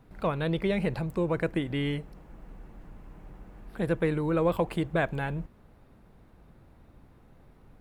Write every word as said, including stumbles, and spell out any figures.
ก่อนหน้านี้ก็ยังเห็นทำตัวปกติดีใครจะไปรู้แล้วว่าเขาคิดแบบนั้น